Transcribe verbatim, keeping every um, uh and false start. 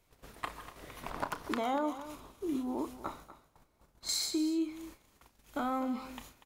Now we will see um